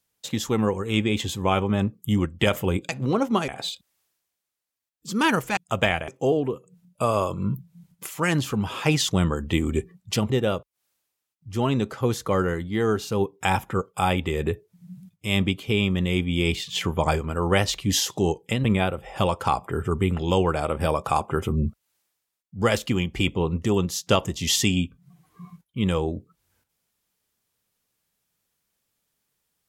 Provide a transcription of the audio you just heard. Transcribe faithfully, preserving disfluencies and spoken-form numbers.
rescue swimmer or aviation survivalman, you would definitely, one of my, as a matter of fact, a bad old um, friends from high swimmer dude jumped it up, joining the Coast Guard a year or so after I did, and became an aviation survivalman, a rescue school, ending out of helicopters or being lowered out of helicopters and rescuing people and doing stuff that you see, you know,